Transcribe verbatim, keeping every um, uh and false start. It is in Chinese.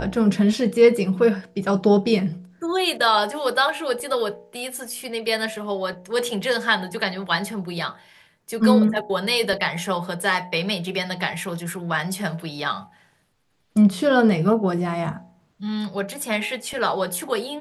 呃这种城市街景会比较多变。对的，就我当时我记得我第一次去那边的时候，我我挺震撼的，就感觉完全不一样，就跟我在嗯，国内的感受和在北美这边的感受就是完全不一样。你去了哪个国家呀？嗯，我之前是去了，我去过英。